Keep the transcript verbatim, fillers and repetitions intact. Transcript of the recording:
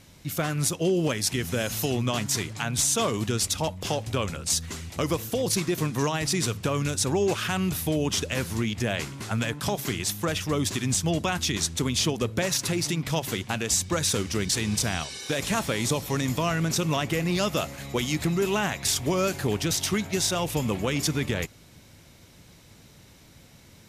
Fans always give their full ninety, and so does Top Pot Donuts. Over forty different varieties of donuts are all hand-forged every day, and their coffee is fresh roasted in small batches to ensure the best-tasting coffee and espresso drinks in town. Their cafes offer an environment unlike any other, where you can relax, work, or just treat yourself on the way to the game.